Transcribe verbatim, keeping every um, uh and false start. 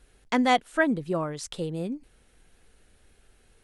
And that friend of yours came in?